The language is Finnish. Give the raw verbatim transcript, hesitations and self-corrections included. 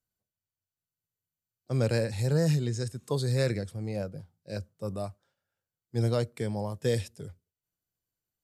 Mä menen rehellisesti tosi herkäksi mä mietin, että tota, mitä kaikkea me ollaan tehty.